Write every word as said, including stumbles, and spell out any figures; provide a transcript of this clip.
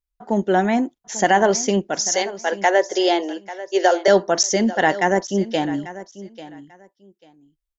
complement serà del cinc per cent per cada trienni i del deu per cent per a cada quinquenni.